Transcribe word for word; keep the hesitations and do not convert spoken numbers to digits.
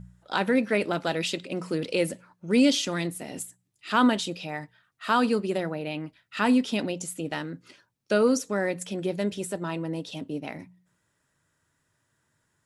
Every great love letter should include is reassurances, how much you care, how you'll be there waiting, how you can't wait to see them. Those words can give them peace of mind when they can't be there.